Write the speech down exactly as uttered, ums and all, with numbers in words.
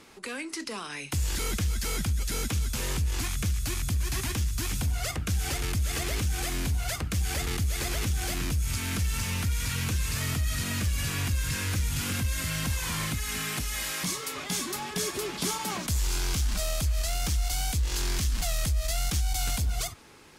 Going to die.